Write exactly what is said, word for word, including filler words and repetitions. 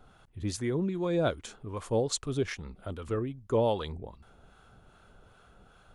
It is the only way out of a false position, and a very galling one.